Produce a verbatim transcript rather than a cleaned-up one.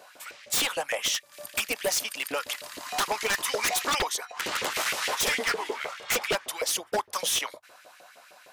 Tire la mèche et déplace vite les blocs avant que la tourne explose. Tiens, Gabou, éclate-toi sous haute tension.